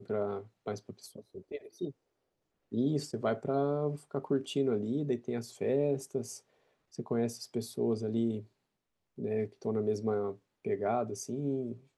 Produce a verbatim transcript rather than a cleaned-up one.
pra, mais pra pessoa solteira, assim. Isso, você vai pra ficar curtindo ali, daí tem as festas, você conhece as pessoas ali, né, que estão na mesma pegada, assim,